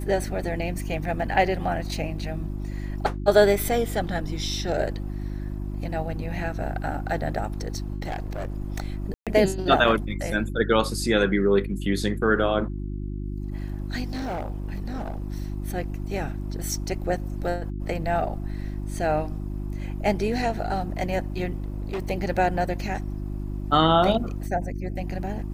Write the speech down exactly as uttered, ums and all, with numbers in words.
that's where their names came from, and I didn't want to change them. Although they say sometimes you should, you know, when you have a, a an adopted pet. But they thought that would make they, sense, but I could also see how that'd be really confusing for a dog. I know, I know. It's like, yeah, just stick with what they know. So, and do you have um any? You're you're thinking about another cat? Uh, Sounds like you're thinking about it.